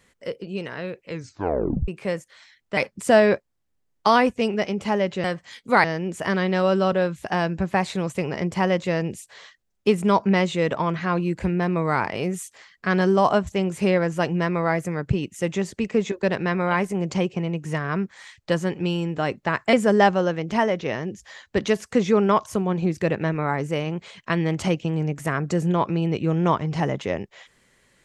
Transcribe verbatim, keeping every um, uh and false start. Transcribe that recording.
you know, is because they, so I think that intelligence, right, and I know a lot of um, professionals think that intelligence is not measured on how you can memorize, and a lot of things here is like memorize and repeat. So just because you're good at memorizing and taking an exam doesn't mean like that is a level of intelligence. But just because you're not someone who's good at memorizing and then taking an exam does not mean that you're not intelligent.